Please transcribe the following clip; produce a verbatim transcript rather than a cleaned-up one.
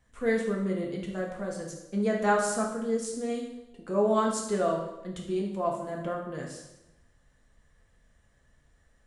Prayers were admitted into thy presence, and yet thou sufferedst me to go on still and to be involved in that darkness.